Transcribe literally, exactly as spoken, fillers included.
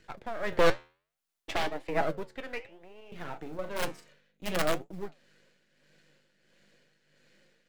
that part right there, trying to figure out, like, what's going to make me happy, whether it's, you know, we're